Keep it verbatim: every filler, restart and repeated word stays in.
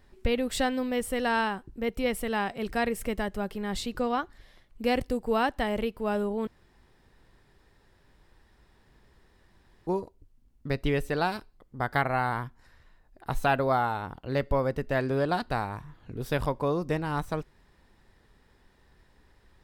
Peruk sandun bezala, beti bezala elkarrizketatuakin hasiko ga, gertukoa eta herrikoa dugun. Gu, beti bezala, bakarra azaroa lepo beteta heldu dela eta luze joko du dena azalt.